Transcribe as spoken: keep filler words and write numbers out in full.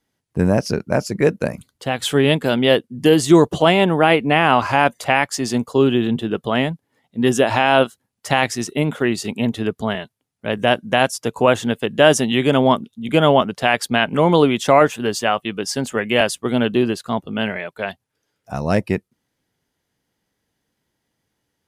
then that's a that's a good thing. Tax-free income. Yeah. Does your plan right now have taxes included into the plan? And does it have taxes increasing into the plan? Right. That that's the question. If it doesn't, you're gonna want you're gonna want the tax map. Normally we charge for this, Alfie, but since we're guests, we're gonna do this complimentary. Okay. I like it.